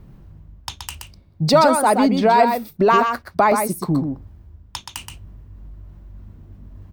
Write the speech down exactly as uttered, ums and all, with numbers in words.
John sabi drive black bicycle.